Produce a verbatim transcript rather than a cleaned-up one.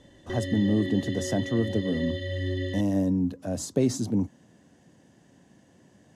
has been moved into the center of the room, and uh, space has been